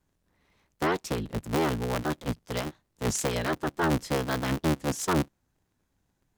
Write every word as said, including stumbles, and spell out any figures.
Därtill ett välvårdat yttre, dresserat att antyda den intressanta